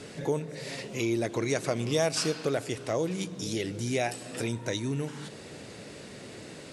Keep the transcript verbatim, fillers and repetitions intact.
Con eh, la corrida familiar, ¿cierto? La fiesta Oli y el día treinta y uno